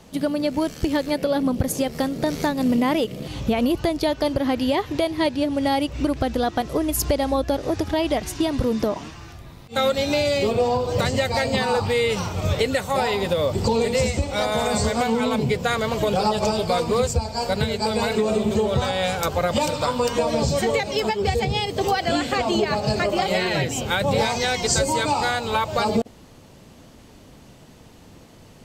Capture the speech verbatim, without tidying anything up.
juga menyebut pihaknya telah mempersiapkan tantangan menarik, yakni tanjakan berhadiah dan hadiah menarik berupa delapan unit sepeda motor untuk riders yang beruntung. Tahun ini tanjakannya lebih indahoy gitu. Jadi uh, memang alam kita memang kontennya cukup bagus karena itu memang ditunggu oleh uh, para peserta. Setiap event biasanya yang ditunggu adalah hadiah. Hadiahnya yes, apa nih? Hadiahnya kita siapkan delapan